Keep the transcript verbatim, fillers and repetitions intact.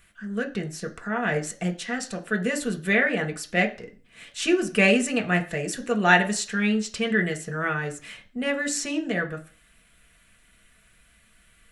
I looked in surprise at Chastel, for this was very unexpected. She was gazing at my face with the light of a strange tenderness in her eyes, never seen there before.